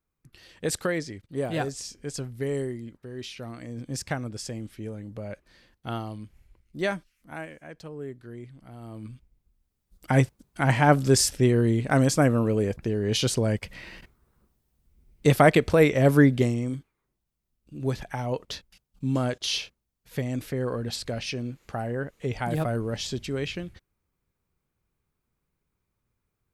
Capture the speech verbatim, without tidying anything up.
It's crazy. Yeah, yeah. It's it's a very, very strong, it's kind of the same feeling, but um, yeah, I, I totally agree. Um, I I have this theory. I mean, it's not even really a theory. It's just like, if I could play every game without much fanfare or discussion prior, a Hi-Fi yep. Rush situation,